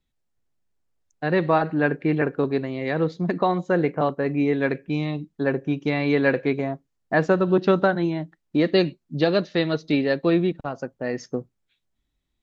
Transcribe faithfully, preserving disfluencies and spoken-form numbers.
अरे बात लड़की लड़कों की नहीं है यार, उसमें कौन सा लिखा होता है कि ये लड़की हैं, लड़की के हैं, ये लड़के के हैं। ऐसा तो कुछ होता नहीं है। ये तो एक जगत फेमस चीज है, कोई भी खा सकता है इसको।